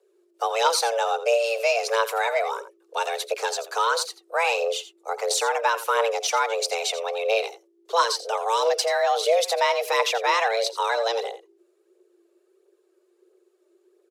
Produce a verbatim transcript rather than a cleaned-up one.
But we also know a B E V is not for everyone, whether it's because of cost, range, or concern about finding a charging station when you need it. Plus, the raw materials used to manufacture batteries are limited.